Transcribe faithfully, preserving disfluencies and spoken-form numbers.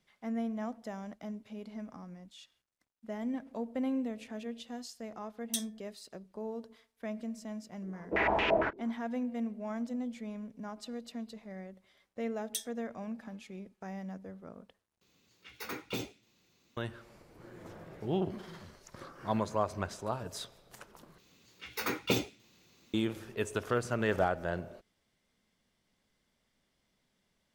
and they knelt down and paid him homage. Then, opening their treasure chests, they offered him gifts of gold, frankincense, and myrrh. And having been warned in a dream not to return to Herod, they left for their own country by another road. Ooh, almost lost my slides. Eve, it's the first Sunday of Advent.